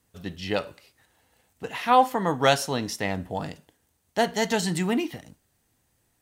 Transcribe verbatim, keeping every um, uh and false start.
the joke. But how, from a wrestling standpoint, that, that doesn't do anything?